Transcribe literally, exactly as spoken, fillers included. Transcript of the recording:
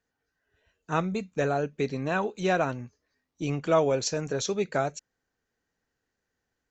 Àmbit de l'Alt Pirineu i Aran: inclou els centres ubicats